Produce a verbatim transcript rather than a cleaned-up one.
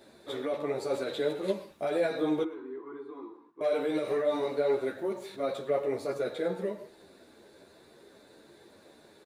Și lua până în stația Centru. Alea Dumbrării, Orizont, va reveni la programul de anul trecut, va circula până în stația Centru.